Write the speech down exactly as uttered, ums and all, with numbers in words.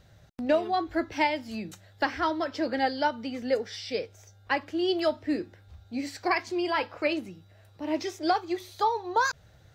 No yeah. one prepares you for how much you're gonna love these little shits. I clean your poop. You scratch me like crazy, but I just love you so much.